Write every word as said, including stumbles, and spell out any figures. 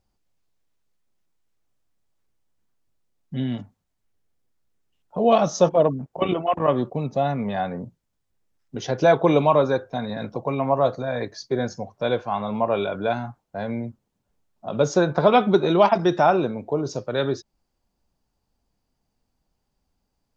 إمم. هو السفر كل مرّة بيكون فاهم يعني مش هتلاقي كل مرّة زي التانية، أنت كل مرّة هتلاقي experience مختلفة عن المرّة اللي قبلها فاهمني؟ آه، بس أنت خلي بالك بت الواحد بيتعلّم من كل سفرية بيس